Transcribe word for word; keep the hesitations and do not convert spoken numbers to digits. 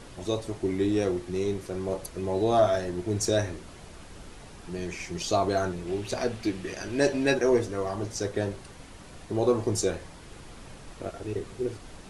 محافظات في كلية واتنين، فالموضوع بيكون سهل مش مش صعب يعني. وساعات نادر أوي لو عملت سكن الموضوع بيكون سهل يعني.